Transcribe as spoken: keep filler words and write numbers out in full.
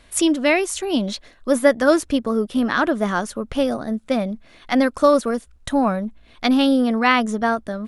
seemed very strange was that those people who came out of the house were pale and thin, and their clothes were torn and hanging in rags about them,